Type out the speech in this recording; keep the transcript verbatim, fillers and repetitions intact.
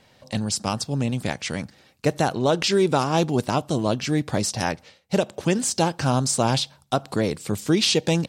and responsible manufacturing. Get that luxury vibe without the luxury price tag. Hit up quince.com slash upgrade for free shipping